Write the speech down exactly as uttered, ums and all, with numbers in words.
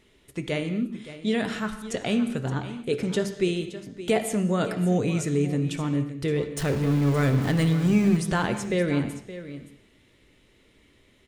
the game. You don't have to aim for that. It can just be get some work more easily than trying to do it totally on your own, and then use that experience